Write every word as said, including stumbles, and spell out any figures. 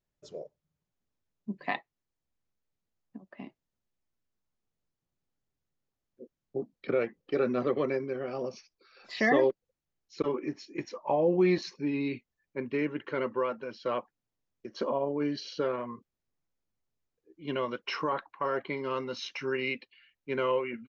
as well. Okay. Okay. Well, could I get another one in there, Alice? Sure. So, so it's it's always the, and David kind of brought this up, it's always, um, you know, the truck parking on the street, you know, you've